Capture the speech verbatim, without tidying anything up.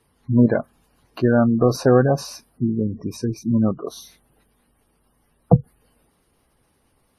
Mira, quedan doce horas y veintiséis minutos.